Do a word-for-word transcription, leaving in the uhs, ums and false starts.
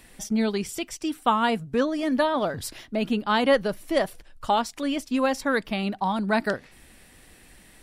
nearly sixty-five billion dollars, making Ida the fifth costliest U S hurricane on record.